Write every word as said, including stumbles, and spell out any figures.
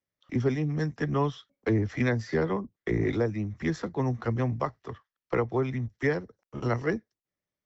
y felizmente nos eh, financiaron eh, la limpieza con un camión Vactor para poder limpiar la red